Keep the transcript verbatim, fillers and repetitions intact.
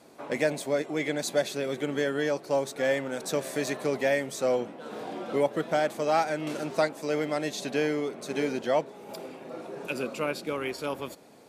Against Wigan especially, it was going to be a real close game and a tough physical game, so we were prepared for that, and, and thankfully we managed to do to do the job. As a try scorer yourself,